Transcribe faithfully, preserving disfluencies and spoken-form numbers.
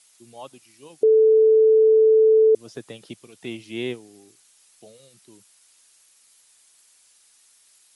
do modo de jogo, você tem que proteger o ponto.